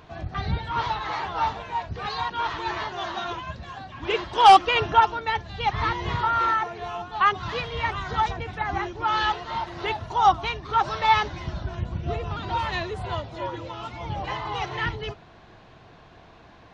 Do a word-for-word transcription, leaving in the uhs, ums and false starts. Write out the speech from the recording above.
The coking government sit on the man until he has joined the very ground. The coking government. We must listen to you.